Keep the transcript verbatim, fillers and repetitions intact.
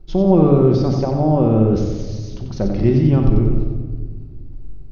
Son, euh, sincèrement, euh, je trouve que ça grésille un peu.